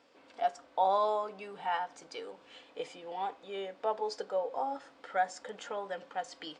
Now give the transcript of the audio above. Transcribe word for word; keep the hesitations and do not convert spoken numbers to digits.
That's all you have to do. If you want your bubbles to go off, press Control, then press B.